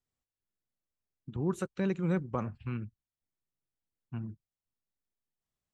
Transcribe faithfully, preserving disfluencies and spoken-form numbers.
ढूंढ सकते हैं लेकिन उन्हें बन हम्म हम्म